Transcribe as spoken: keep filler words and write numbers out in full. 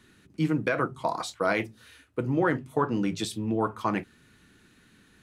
even better cost, right? But more importantly, just more connectivity.